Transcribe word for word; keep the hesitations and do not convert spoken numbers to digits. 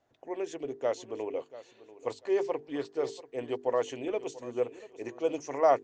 chronische medicatie benodigt. Verschreven verpleegsters en de operationele bestuurder het die kliniek verlaat.